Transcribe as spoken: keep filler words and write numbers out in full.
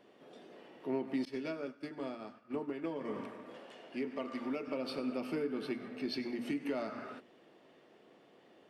Como pincelada al tema no menor, y en particular para Santa Fe, de lo que significa